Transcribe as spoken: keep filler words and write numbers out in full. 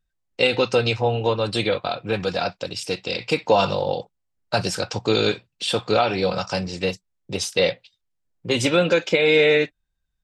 英語と日本語の授業が全部であったりしてて、結構あの、なんていうんですか、特色あるような感じで、でして、で、自分が経営